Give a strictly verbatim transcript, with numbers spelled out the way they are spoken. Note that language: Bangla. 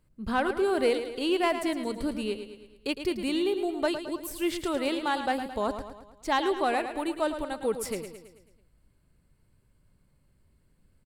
ভারতীয় রেল এই রাজ্যের মধ্য দিয়ে একটি দিল্লি মুম্বাই উৎসৃষ্ট রেল মালবাহী পথ চালু করার পরিকল্পনা করছে।